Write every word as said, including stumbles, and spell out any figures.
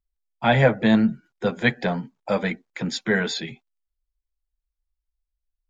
I have been the victim of a conspiracy.